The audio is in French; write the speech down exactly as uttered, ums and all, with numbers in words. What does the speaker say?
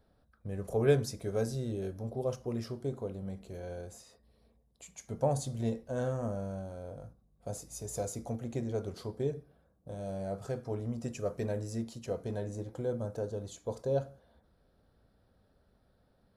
Mais le problème, c'est que vas-y, euh, bon courage pour les choper, quoi, les mecs. Euh, c'est- tu, tu peux pas en cibler un. euh, Enfin, c'est c'est- c'est assez compliqué déjà de le choper. Euh, après, pour limiter, tu vas pénaliser qui? Tu vas pénaliser le club, interdire les supporters.